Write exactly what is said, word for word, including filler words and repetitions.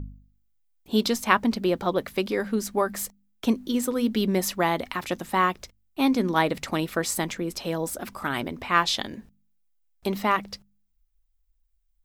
He just happened to be a public figure whose works can easily be misread after the fact and in light of twenty-first century tales of crime and passion. In fact,